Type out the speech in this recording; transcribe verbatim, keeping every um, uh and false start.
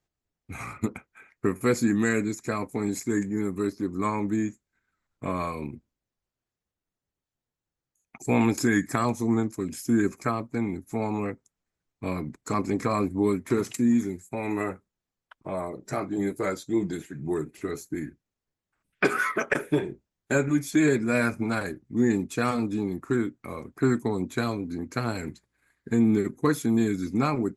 Professor Emeritus, California State University of Long Beach, um, former city councilman for the city of Compton, and former uh, Compton College Board of Trustees, and former uh, Compton Unified School District Board of Trustees. As we said last night, we're in challenging and crit uh, critical and challenging times. And the question is, is not what